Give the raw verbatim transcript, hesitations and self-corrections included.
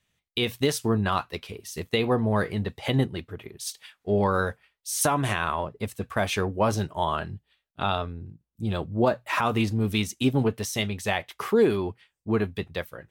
if this were not the case, if they were more independently produced, or somehow if the pressure wasn't on, um, you know, what, how these movies, even with the same exact crew, would have been different.